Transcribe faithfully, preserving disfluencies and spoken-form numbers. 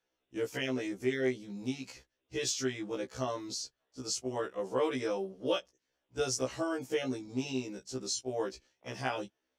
your family a very unique history when it comes to the sport of rodeo. What does the Hearn family mean to the sport, and how